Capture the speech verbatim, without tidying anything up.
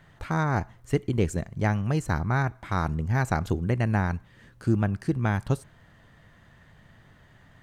ถ้า Set Index เนี่ยยังไม่สามารถผ่านหนึ่งพันห้าร้อยสามสิบได้นานๆคือมันขึ้นมาทด